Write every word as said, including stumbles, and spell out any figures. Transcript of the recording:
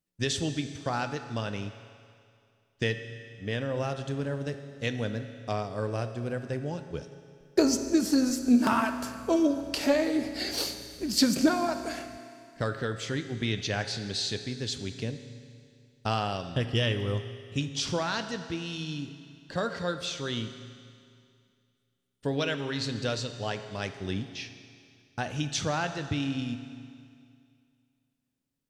This will be private money that men are allowed to do whatever they, and women uh, are allowed to do whatever they want with. Because this is not okay. It's just not. Car Curb Street will be in Jackson, Mississippi this weekend. Um, Heck yeah, he will. He tried to be, Kirk Herbstreit, for whatever reason, doesn't like Mike Leach. Uh, he tried to be